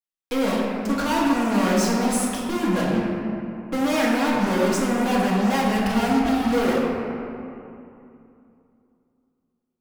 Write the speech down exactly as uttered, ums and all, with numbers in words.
Or, to call them yours, you must kill them. When they are not yours, they never, never can be yours.